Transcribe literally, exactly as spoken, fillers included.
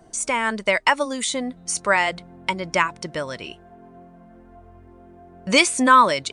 stand their evolution, spread, and adaptability. This knowledge